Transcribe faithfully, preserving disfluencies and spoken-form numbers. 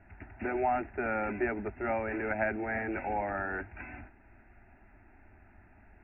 that wants to be able to throw into a headwind or